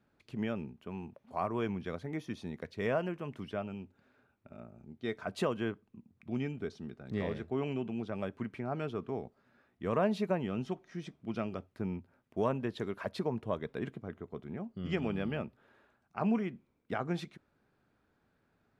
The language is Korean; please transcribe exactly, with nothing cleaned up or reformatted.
키면 좀 과로의 문제가 생길 수 있으니까 제한을 좀 두자는 어, 게 같이 어제 논의는 됐습니다. 그러니까 예. 어제 고용노동부 장관이 브리핑하면서도 열한 시간 연속 휴식 보장 같은 보완 대책을 같이 검토하겠다 이렇게 밝혔거든요. 음. 이게 뭐냐면 아무리 야근시키